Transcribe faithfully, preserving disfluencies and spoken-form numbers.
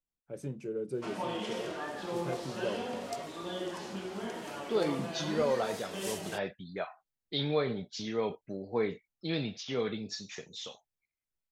还是你觉得这也是一个不太必要的方法？对于肌肉来讲，都不太必要，因为你肌肉不会，因为你肌肉一定吃全熟，